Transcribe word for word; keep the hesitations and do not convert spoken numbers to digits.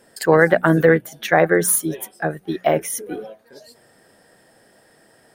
Stored under the driver's seat of the X B.